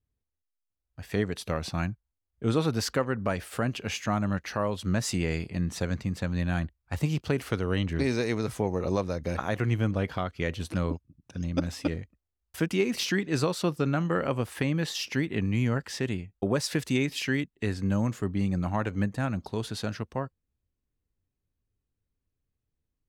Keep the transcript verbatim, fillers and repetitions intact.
my favorite star sign. It was also discovered by French astronomer Charles Messier in seventeen seventy-nine. I think he played for the Rangers. He's a, he was a forward. I love that guy. I don't even like hockey. I just know the name Messier. fifty-eighth Street is also the number of a famous street in New York City. West fifty-eighth Street is known for being in the heart of Midtown and close to Central Park.